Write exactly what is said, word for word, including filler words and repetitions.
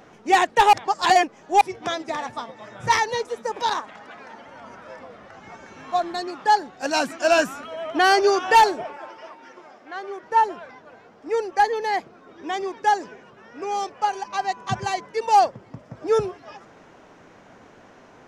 yaa taxaw ba aleen woo fi Mame Diarra Fam ça n'existe pas kon nañu dal hélas hélas nañu dal nañu dal ñun dañu ne nañu dal nous on parle avec Ablaye Timbo ñun